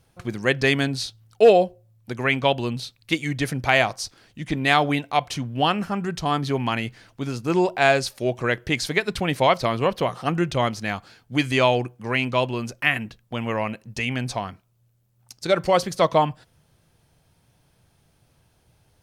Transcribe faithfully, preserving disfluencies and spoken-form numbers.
with Red Demons or the Green Goblins get you different payouts. You can now win up to one hundred times your money with as little as four correct picks. Forget the twenty-five times. We're up to one hundred times now with the old Green Goblins and when we're on Demon Time. So go to prize picks dot com.